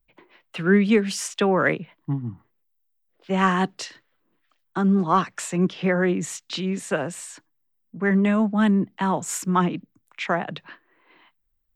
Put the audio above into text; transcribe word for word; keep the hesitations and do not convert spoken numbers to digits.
through your story mm-hmm. that unlocks and carries Jesus where no one else might tread.